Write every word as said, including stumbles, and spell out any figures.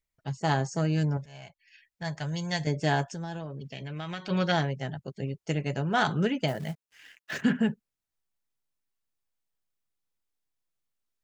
かさ、そういうので、なんかみんなでじゃあ集まろうみたいな、ママ友だみたいなこと言ってるけど、まあ無理だよね。